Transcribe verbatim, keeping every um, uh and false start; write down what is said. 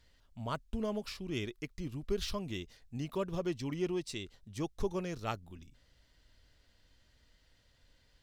মাট্টু নামক সুরের একটি রূপের সঙ্গে নিকটভাবে জড়িয়ে রয়েছে যক্ষগনের রাগগুলি।